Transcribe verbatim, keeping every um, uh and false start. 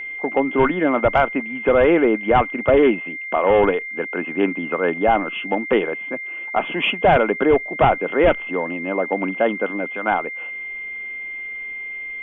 controllino da parte di Israele e di altri paesi, parole del presidente israeliano Shimon Peres, a suscitare le preoccupate reazioni nella comunità internazionale.